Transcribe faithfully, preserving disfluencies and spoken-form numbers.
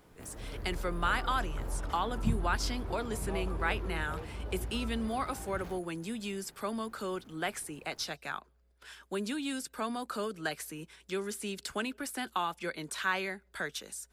And for my audience, all of you watching or listening right now, it's even more affordable when you use promo code Lexi at checkout. When you use promo code Lexi, you'll receive twenty percent off your entire purchase.